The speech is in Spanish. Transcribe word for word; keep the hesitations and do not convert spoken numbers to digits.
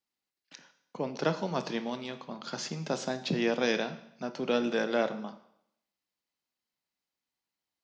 Contrajo matrimonio con Jacinta Sánchez y Herrera, natural de Lerma.